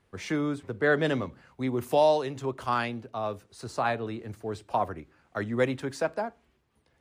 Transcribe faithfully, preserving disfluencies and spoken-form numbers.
or shoes, the bare minimum, we would fall into a kind of societally enforced poverty. Are you ready to accept that?